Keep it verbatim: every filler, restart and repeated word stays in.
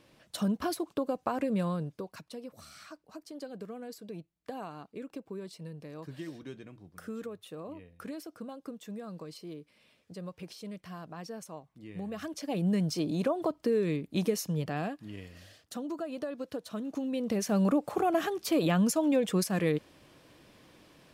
전파 속도가 빠르면 또 갑자기 확 확진자가 늘어날 수도 있다 이렇게 보여지는데요. 그게 우려되는 부분이죠. 그렇죠. 예. 그래서 그만큼 중요한 것이 이제 뭐 백신을 다 맞아서 예. 몸에 항체가 있는지 이런 것들이겠습니다. 예. 정부가 이달부터 전 국민 대상으로 코로나 항체 양성률 조사를